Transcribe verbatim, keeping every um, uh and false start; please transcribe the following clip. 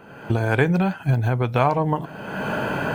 willen herinneren en hebben daarom een